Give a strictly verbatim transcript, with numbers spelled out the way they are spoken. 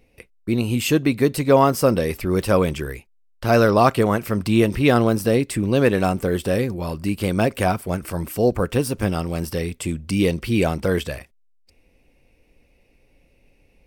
meaning he should be good to go on Sunday through a toe injury. Tyler Lockett went from D N P on Wednesday to limited on Thursday, while D K Metcalf went from full participant on Wednesday to D N P on Thursday.